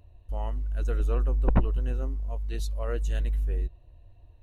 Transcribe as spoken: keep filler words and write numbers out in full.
Formed as a result of the Plutonism of this orogenic phase.